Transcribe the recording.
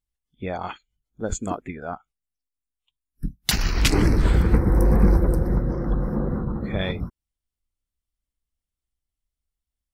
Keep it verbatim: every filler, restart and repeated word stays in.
Yeah, let's not do that. Okay.